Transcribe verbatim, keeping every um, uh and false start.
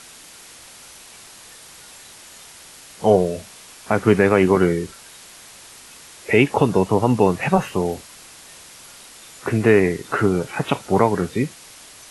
어. 아, 그 내가 이거를 베이컨 넣어서 한번 해봤어. 근데 그 살짝 뭐라 그러지?